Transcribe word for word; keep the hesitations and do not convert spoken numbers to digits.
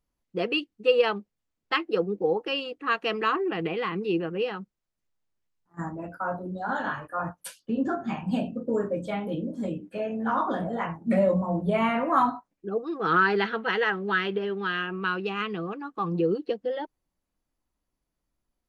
Để biết chi không? Tác dụng của cái thoa kem đó là để làm gì bà biết không? À, để coi tôi nhớ lại coi. Kiến thức hạn hẹp của tôi về trang điểm thì kem lót là để làm đều màu da đúng không? Đúng rồi, là không phải là ngoài đều ngoài màu da nữa, nó còn giữ cho cái lớp